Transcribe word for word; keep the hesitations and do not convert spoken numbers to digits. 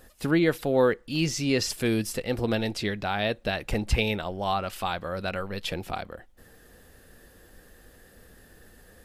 three or four easiest foods to implement into your diet that contain a lot of fiber or that are rich in fiber.